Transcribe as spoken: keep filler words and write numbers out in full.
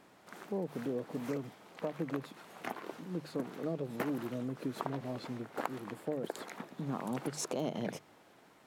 What I could do, I could um, probably get, make some, a lot of wood and I'll make you a small house in the, in the forest. No, I'll be scared.